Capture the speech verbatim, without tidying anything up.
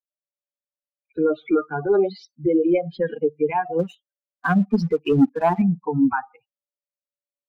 Los flotadores deberían ser retirados antes de que entrara en combate.